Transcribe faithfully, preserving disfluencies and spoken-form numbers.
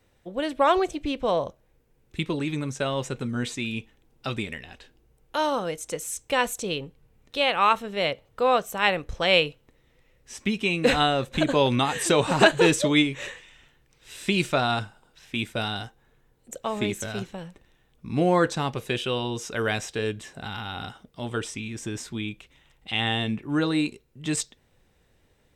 What is wrong with you people? People leaving themselves at the mercy of the internet. Oh, it's disgusting. Get off of it. Go outside and play. Speaking of people not so hot this week, FIFA, FIFA, It's always FIFA. FIFA. More top officials arrested uh, overseas this week. And really just